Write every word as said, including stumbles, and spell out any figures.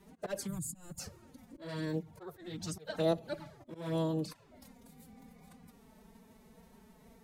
that's your set, and perfect, you just leave it there, and